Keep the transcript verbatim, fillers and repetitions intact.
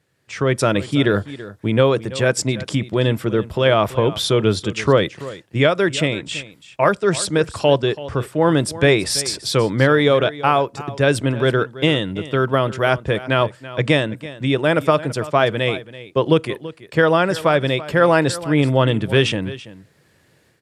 Detroit's on a heater. We know it. The Jets need to keep winning for their playoff hopes. So does Detroit. The other change, Arthur Smith called it performance-based. So Mariota out, Desmond Ridder in, the third-round draft pick. Now, again, the Atlanta Falcons are five and eight. But look at Carolina's five and eight. Carolina's three and one in division.